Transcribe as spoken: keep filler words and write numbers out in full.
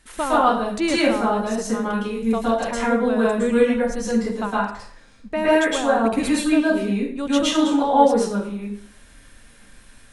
Father, dear father, said Monkey, who thought that terrible word really represented the fact. Bear it well, because we love you. Your children will always love you.